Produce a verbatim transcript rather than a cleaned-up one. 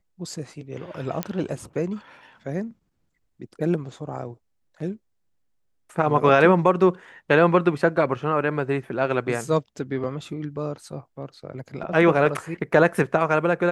بص يا سيدي، الق- القطر الاسباني، فاهم، بيتكلم بسرعه قوي. حلو. فاهمك القطر غالبا برضو. غالبا برضو بيشجع برشلونه او ريال مدريد في الاغلب يعني. بالظبط بيبقى ماشي يقول بارسا بارسا، لكن القطر ايوه خلاك. الفرنسي الكلاكس بتاعه خلي بالك.